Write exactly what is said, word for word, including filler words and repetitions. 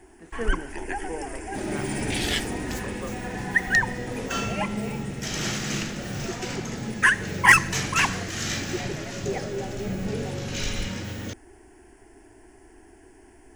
The silliness of the score makes me